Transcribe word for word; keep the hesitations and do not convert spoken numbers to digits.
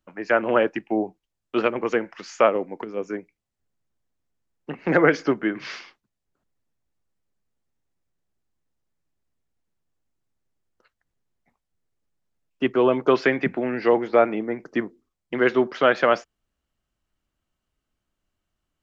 Também já não é tipo, eles já não conseguem processar ou uma coisa assim. É mais estúpido. Tipo, eu lembro que eles têm tipo uns jogos de anime em que tipo, em vez do personagem chamar-se